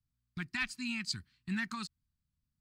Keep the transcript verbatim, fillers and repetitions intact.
But that's the answer. And that goes